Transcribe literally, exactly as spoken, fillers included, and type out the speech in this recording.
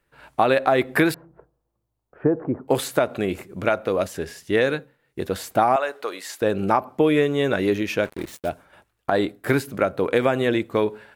ale aj krst všetkých ostatných bratov a sestier, je to stále to isté napojenie na Ježiša Krista. Aj krst bratov evanjelikov